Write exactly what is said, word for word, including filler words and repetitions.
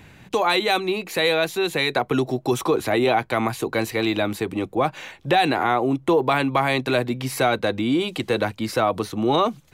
Untuk ayam ni, saya rasa saya tak perlu kukus kot. Saya akan masukkan sekali dalam saya punya kuah. Dan uh, untuk bahan-bahan yang telah digisar tadi, kita dah kisar apa semua.